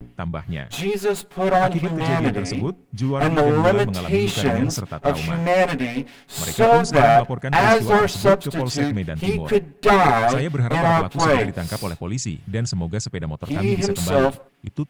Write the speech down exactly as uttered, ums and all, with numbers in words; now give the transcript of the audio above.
Tambahnya, akibat kejadian tersebut, juara Liga dua mengalami luka ringan serta trauma. Mereka pun segera melaporkan peristiwa tersebut ke Polsek Medan Timur. Saya berharap para pelaku segera ditangkap oleh polisi dan semoga sepeda motor kami bisa kembali. Itu